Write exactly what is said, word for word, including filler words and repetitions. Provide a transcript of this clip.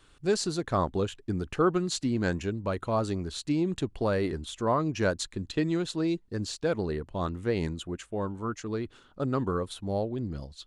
This is accomplished in the turbine steam engine by causing the steam to play in strong jets continuously and steadily upon vanes which form virtually a number of small windmills.